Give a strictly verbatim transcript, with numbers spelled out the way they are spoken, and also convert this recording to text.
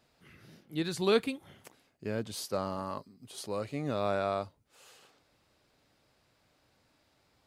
You're just lurking? Yeah, just um, just lurking. I uh,